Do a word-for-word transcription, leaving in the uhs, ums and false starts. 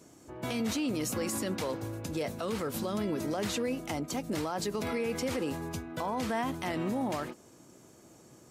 Ingeniously simple, yet overflowing with luxury and technological creativity. All that and more